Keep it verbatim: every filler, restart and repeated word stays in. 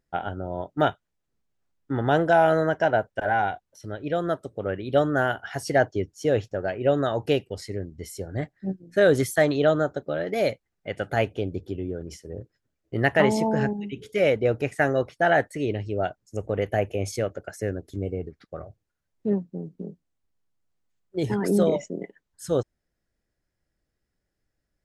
あ、あの、まあ、まあ漫画の中だったら、そのいろんなところでいろんな柱っていう強い人がいろんなお稽古をするんですよね。うん。それを実際にいろんなところで、えっと、体験できるようにする。で、中あで宿泊であ、きて、で、お客さんが起きたら次の日はそこで体験しようとかそういうの決めれるところ。うん、うん、うん。で、あ、いいで服装、すね。そう